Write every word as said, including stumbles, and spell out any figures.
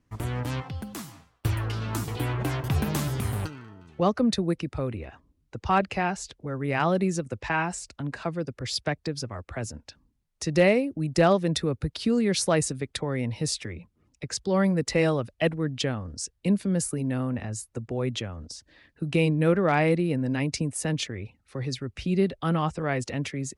Welcome to Wikipedia, the podcast where realities of the past uncover the perspectives of our present. Today, we delve into a peculiar slice of Victorian history, exploring the tale of Edward Jones, infamously known as the Boy Jones, who gained notoriety in the nineteenth century for his repeated unauthorized entries